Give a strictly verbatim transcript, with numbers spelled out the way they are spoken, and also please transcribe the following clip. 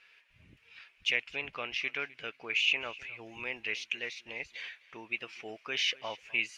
Chatwin considered the question of human restlessness to be the focus of his